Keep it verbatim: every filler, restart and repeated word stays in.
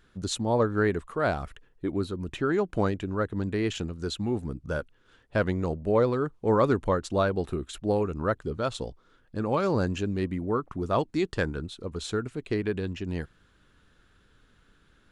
the smaller grade of craft, it was a material point and recommendation of this movement that, having no boiler or other parts liable to explode and wreck the vessel, an oil engine may be worked without the attendance of a certificated engineer.